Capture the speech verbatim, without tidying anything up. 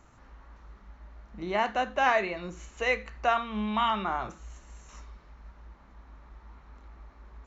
я татарин секта манас